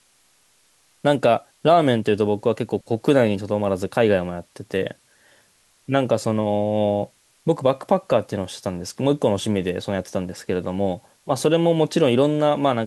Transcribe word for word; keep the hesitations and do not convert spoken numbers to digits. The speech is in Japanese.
なんか、ラーメンっていうと僕は結構国内にとどまらず海外もやってて、なんかその、僕バックパッカーっていうのをしてたんです。もう一個の趣味でそのやってたんですけれども、まあそれももちろんいろんな、まあなん